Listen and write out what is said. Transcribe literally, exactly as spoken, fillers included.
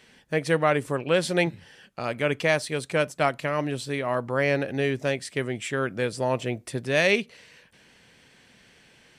Thanks, everybody, for listening. Uh, go to Cassios Cuts dot com. You'll see our brand new Thanksgiving shirt that's launching today.